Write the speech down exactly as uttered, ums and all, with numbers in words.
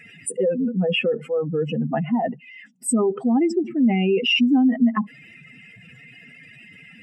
in my short form version of my head. So Pilates with Renee, she's on an